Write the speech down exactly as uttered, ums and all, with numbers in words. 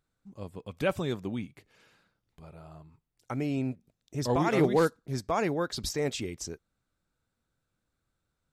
of, of definitely of the week. But um, I mean, his body we, of work, we... his body of work substantiates it.